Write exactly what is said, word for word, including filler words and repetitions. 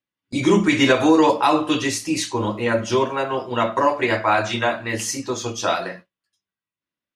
I gruppi di lavoro autogestiscono e aggiornano una propria pagina nel sito sociale.